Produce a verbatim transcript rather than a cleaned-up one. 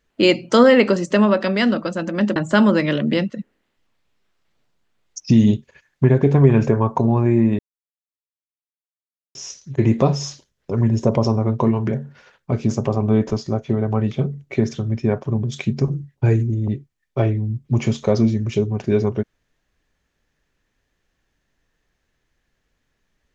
Y todo el ecosistema va cambiando constantemente, pensamos en el ambiente. Sí, mira que también el tema como de gripas también está pasando acá en Colombia. Aquí está pasando ahorita la fiebre amarilla, que es transmitida por un mosquito. Hay, hay muchos casos y muchas muertes ya se han